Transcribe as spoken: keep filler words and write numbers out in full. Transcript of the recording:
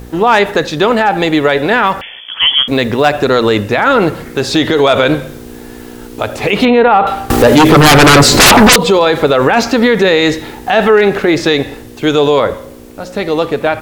life that you don't have maybe right now, neglected or laid down the secret weapon, but taking it up, that you can have an unstoppable joy for the rest of your days, ever increasing through the Lord. Let's take a look at that.